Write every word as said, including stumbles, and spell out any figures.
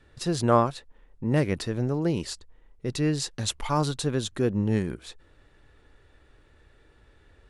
It is not negative in the least. It is as positive as good news.